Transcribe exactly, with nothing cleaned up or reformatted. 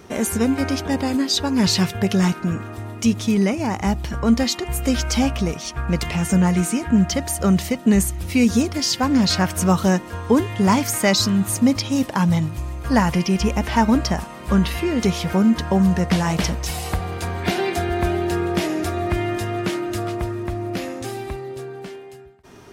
es, wenn wir dich bei deiner Schwangerschaft begleiten. Die Kilea-App unterstützt dich täglich mit personalisierten Tipps und Fitness für jede Schwangerschaftswoche und Live-Sessions mit Hebammen. Lade dir die App herunter und fühl dich rundum begleitet.